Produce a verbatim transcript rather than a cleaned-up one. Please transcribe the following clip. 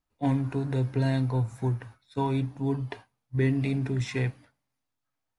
onto the plank of wood, so it would bend into shape.